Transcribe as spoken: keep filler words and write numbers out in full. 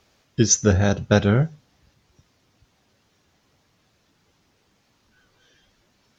Is the head better?